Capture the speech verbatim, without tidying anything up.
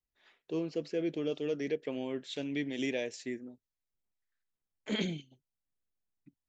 तो उन सबसे अभी थोड़ा थोड़ा धीरे प्रमोशन भी मिल ही रहा है इस चीज में।